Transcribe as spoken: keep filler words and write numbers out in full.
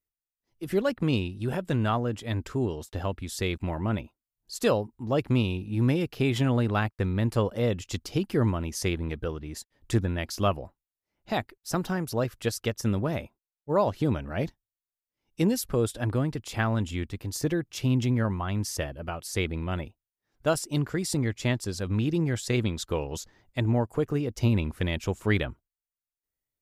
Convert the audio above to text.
If you're like me, you have the knowledge and tools to help you save more money. Still, like me, you may occasionally lack the mental edge to take your money-saving abilities to the next level. Heck, sometimes life just gets in the way. We're all human, right? In this post, I'm going to challenge you to consider changing your mindset about saving money, thus increasing your chances of meeting your savings goals and more quickly attaining financial freedom.